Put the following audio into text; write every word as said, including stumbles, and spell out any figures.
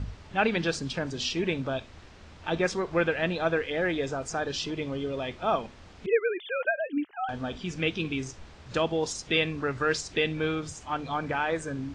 not even just in terms of shooting, but I guess were, were there any other areas outside of shooting where you were like, oh, he didn't really show that at me. And like he's making these double spin, reverse spin moves on, on guys, and